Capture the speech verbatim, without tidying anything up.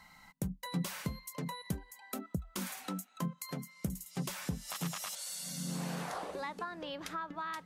และตอนนี้ภาพวาด